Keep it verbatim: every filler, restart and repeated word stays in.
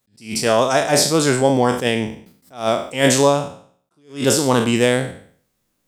detail. I, I suppose there's one more thing. Uh, Angela clearly doesn't want to be there.